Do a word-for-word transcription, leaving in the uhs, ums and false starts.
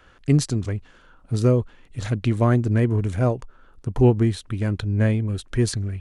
Instantly, as though it had divined the neighbourhood of help, the poor beast began to neigh most piercingly.